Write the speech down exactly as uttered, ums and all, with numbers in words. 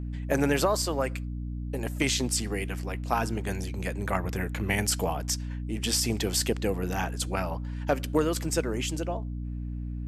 And then there's also like an efficiency rate of like plasma guns you can get in Guard with their command squads. You just seem to have skipped over that as well. Have, were those considerations at all?